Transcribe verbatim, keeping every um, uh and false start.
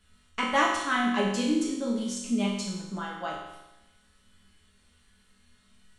At that time, I didn't in the least connect him with my wife.